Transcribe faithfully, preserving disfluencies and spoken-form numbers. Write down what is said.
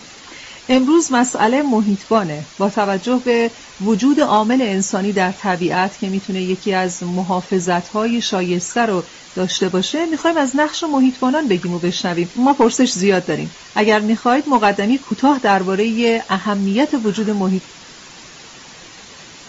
امروز مسئله محیطبانه. با توجه به وجود عامل انسانی در طبیعت که میتونه یکی از محافظت‌های شایسته رو داشته باشه، میخوایم از نقش محیطبانان بگیم و بشنویم. ما پرسش زیاد داریم. اگر میخواید مقدمی کوتاه درباره اهمیت وجود محیط